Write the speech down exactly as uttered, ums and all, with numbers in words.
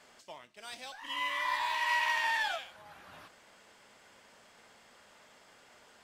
Farm. Can I help you? Yeah!